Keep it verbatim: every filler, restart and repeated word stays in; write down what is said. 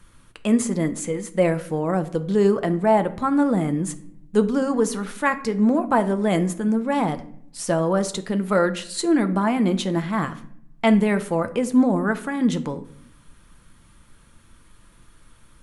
Incidences, therefore, of the blue and red upon the lens, the blue was refracted more by the lens than the red, so as to converge sooner by an inch and a half, and therefore is more refrangible.